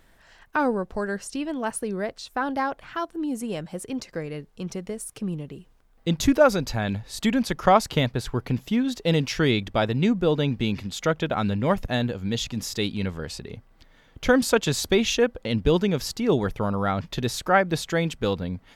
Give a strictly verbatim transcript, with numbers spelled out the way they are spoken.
Our reporter Stephen Leslie Rich found out how the museum has integrated into this community. In two thousand ten, students across campus were confused and intrigued by the new building being constructed on the north end of Michigan State University. Terms such as spaceship and building of steel were thrown around to describe the strange building